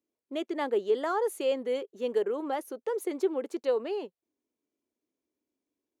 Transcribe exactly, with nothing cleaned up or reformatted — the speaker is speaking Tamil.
நேத்து நாங்க எல்லாரும் சேர்ந்து எங்க ரூம சுத்தம் செஞ்சு முடிச்சிட்டோமே.